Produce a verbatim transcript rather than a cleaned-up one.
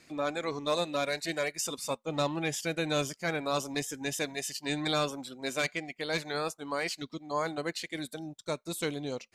Nane ruhunu alın, narenciye nergis alıp sattı. Namlu nesrine de nazikane, nazım, nesir, nesep, nesiç, ilmi lazımcılık, nezaket, nikelaj, nüans, nümayiş, nukud, noel, nöbet şekeri üzerine nutuk attığı söyleniyor.